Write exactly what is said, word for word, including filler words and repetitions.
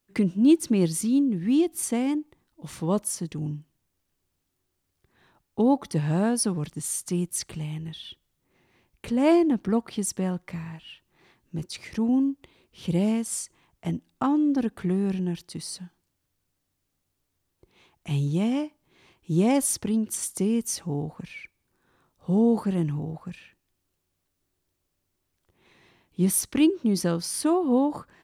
Je kunt niet meer zien wie het zijn of wat ze doen. Ook de huizen worden steeds kleiner. Kleine blokjes bij elkaar, met groen, grijs en andere kleuren ertussen. En jij, jij springt steeds hoger, hoger en hoger. Je springt nu zelfs zo hoog